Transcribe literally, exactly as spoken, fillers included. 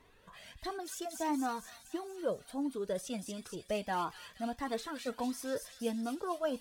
他们现在呢拥有充足的现金储备的，那么它的上市公司也能够为